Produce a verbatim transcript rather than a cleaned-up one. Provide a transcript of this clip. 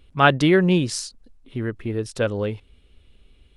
"My dear niece," he repeated steadily.